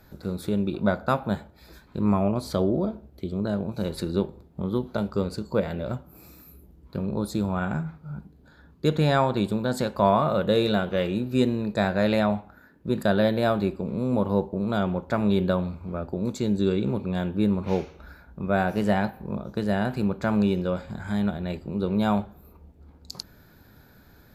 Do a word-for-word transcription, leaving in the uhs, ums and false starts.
thường xuyên bị bạc tóc này, cái máu nó xấu ấy, thì chúng ta cũng có thể sử dụng, nó giúp tăng cường sức khỏe nữa, chống oxy hóa. Tiếp theo thì chúng ta sẽ có ở đây là cái viên cà gai leo. Viên cà gai leo thì cũng một hộp cũng là một trăm nghìn đồng và cũng trên dưới một nghìn viên một hộp. Và cái giá cái giá thì một trăm nghìn rồi, hai loại này cũng giống nhau.